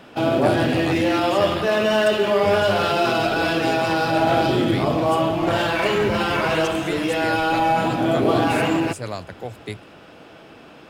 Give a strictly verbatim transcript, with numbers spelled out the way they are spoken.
ونجد يا ربنا دعاءنا اللهم أعنا على الصيام. Selältä kohti